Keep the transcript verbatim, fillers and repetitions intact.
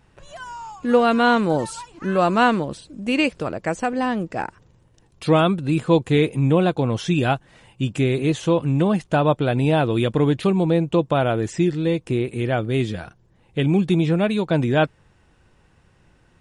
Lo amamos, lo amamos, directo a la Casa Blanca. Trump dijo que no la conocía y que eso no estaba planeado y aprovechó el momento para decirle que era bella. El multimillonario candidato